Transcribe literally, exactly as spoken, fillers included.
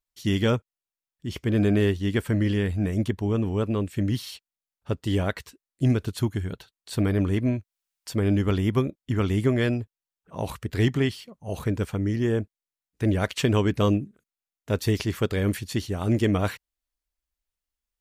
Jäger. Ich bin in eine Jägerfamilie hineingeboren worden und für mich hat die Jagd immer dazugehört. Zu meinem Leben, zu meinen Überlebung, Überlegungen, auch betrieblich, auch in der Familie. Den Jagdschein habe ich dann tatsächlich vor dreiundvierzig Jahren gemacht.